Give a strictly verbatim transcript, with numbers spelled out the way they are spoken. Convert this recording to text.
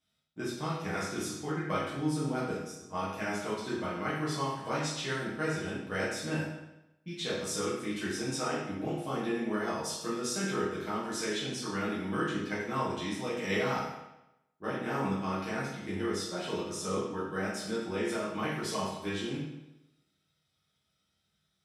This podcast is supported by Tools and Weapons, the podcast hosted by Microsoft Vice Chair and President Brad Smith. Each episode features insight you won't find anywhere else from the center of the conversation surrounding emerging technologies like A I. Right now on the podcast, you can hear a special episode where Brad Smith lays out Microsoft's vision